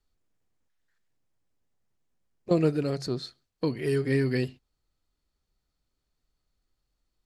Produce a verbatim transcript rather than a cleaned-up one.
No, no es de Navajas. Ok, ok, ok.